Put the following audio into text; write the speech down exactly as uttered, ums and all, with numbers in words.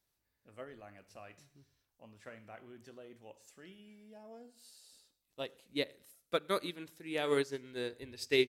a very lange Zeit mm-hmm. on the train back. We were delayed, what, three hours? Like, yeah, but not even three hours in the in the station.